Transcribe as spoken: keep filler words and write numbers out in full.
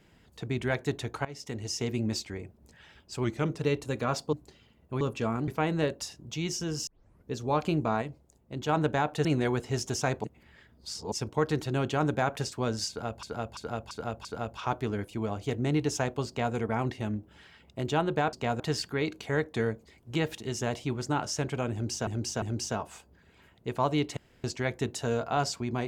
to be directed to Christ and his saving mystery. So we come today to the Gospel of John. We find that Jesus is walking by, and John the Baptist is there with his disciples. So it's important to know John the Baptist was uh, uh, uh, uh, uh, popular, if you will. He had many disciples gathered around him. And John the Baptist gathered his great character gift is that he was not centered on himself. himself. himself. If all the attention is directed to us, we might